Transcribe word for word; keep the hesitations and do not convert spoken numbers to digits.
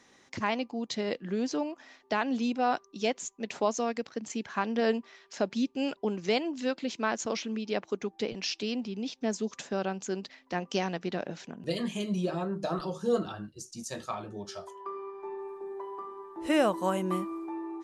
keine gute Lösung. Dann lieber jetzt mit Vorsorgeprinzip handeln, verbieten und wenn wirklich mal Social-Media-Produkte entstehen, die nicht mehr suchtfördernd sind, dann gerne wieder öffnen. Wenn Handy an, dann auch Hirn an, ist die zentrale Botschaft. Hörräume.